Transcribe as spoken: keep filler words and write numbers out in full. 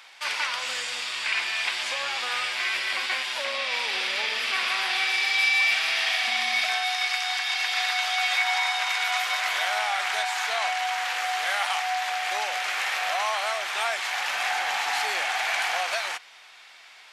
Nice. Good to see you.